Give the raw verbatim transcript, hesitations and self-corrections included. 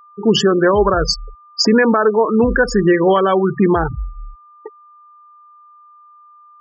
ejecución de obras. Sin embargo, nunca se llegó a la última.